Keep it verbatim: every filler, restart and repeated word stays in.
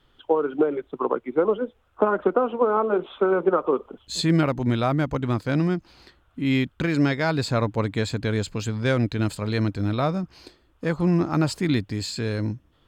χώρες μέλη της Ευρωπαϊκής Ένωσης, θα εξετάσουμε άλλες δυνατότητες. Σήμερα που μιλάμε, από ό,τι μαθαίνουμε, οι τρεις μεγάλες αεροπορικές εταιρείες που συνδέουν την Αυστραλία με την Ελλάδα έχουν αναστείλει τις